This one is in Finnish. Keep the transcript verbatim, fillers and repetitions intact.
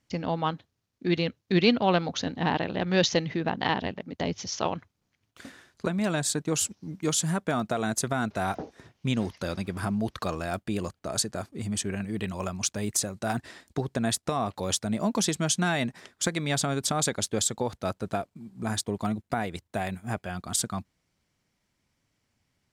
sen oman ydin, ydinolemuksen äärelle ja myös sen hyvän äärelle, mitä itsessä on. Tulee mieleen, että jos, jos se häpeä on tällainen, että se vääntää minuutta jotenkin vähän mutkalle ja piilottaa sitä ihmisyyden ydinolemusta itseltään. Puhutte näistä taakoista, niin onko siis myös näin, kun säkin Mia sanoit, että sä asiakastyössä kohtaat tätä lähestulkoon niin kuin päivittäin häpeän kanssa